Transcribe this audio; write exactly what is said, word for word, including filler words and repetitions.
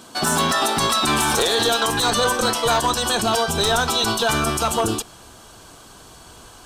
Ella no me hace un reclamo ni me sabotea ni enchanta porque